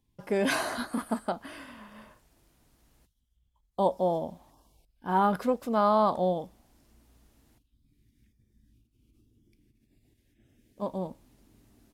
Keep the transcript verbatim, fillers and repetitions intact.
그 어어. 아, 그렇구나. 어. 어어.